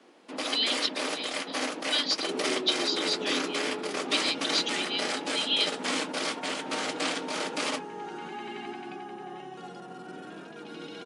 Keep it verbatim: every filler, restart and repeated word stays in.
Later became the first Indigenous Australian, renamed Australian of the Year.